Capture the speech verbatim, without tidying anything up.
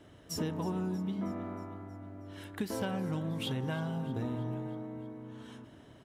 C'est brebis que s'allongeait la belle.